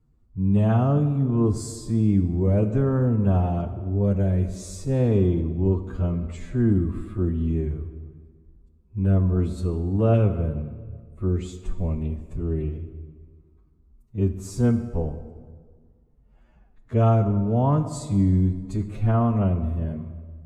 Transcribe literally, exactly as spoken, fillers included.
Now you will see whether or not what I say will come true for you. Numbers eleven, verse twenty-three. It's simple. God wants you to count on Him.